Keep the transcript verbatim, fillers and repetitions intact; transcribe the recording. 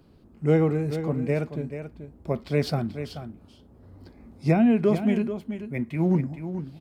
luego de esconderte por tres años. Ya en el dos mil veintiuno,